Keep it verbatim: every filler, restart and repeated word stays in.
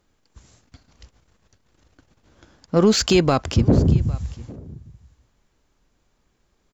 русские бабки